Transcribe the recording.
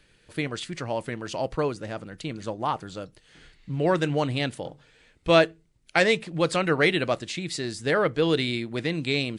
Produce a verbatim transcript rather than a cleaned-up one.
Famers, future Hall of Famers, all pros they have on their team. There's a lot. There's a more than one handful. But I think what's underrated about the Chiefs is their ability within games